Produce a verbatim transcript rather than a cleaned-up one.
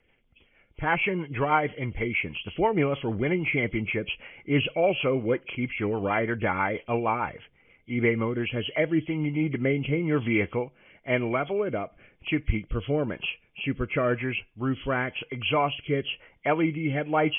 Passion, drive, and patience. The formula for winning championships is also what keeps your ride or die alive. eBay Motors has everything you need to maintain your vehicle and level it up to peak performance. Superchargers, roof racks, exhaust kits, L E D headlights,